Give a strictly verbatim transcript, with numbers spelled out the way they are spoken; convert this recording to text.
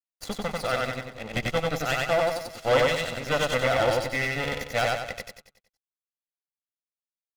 Zukunftsentwicklung des Einkaufs freue ich an dieser Stelle ausgewählte Experten.